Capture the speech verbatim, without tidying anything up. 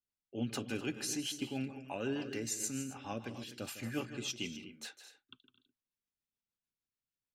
Unter Berücksichtigung all dessen habe ich dafür gestimmt.